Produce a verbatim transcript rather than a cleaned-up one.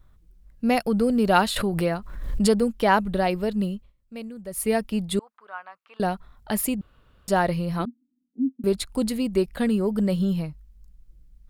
ਮੈਂ ਉਦੋਂ ਨਿਰਾਸ਼ ਹੋ ਗਿਆ ਜਦੋਂ ਕੈਬ ਡਰਾਈਵਰ ਨੇ ਮੈਨੂੰ ਦੱਸਿਆ ਕਿ ਜੋ ਪੁਰਾਣਾ ਕਿਲ੍ਹਾ ਅਸੀਂ ਦੇਖਣ ਜਾ ਰਹੇ ਹਾਂ, ਉਸ ਵਿੱਚ ਕੁੱਝ ਵੀ ਦੇਖਣ ਯੋਗ ਨਹੀਂ ਹੈ।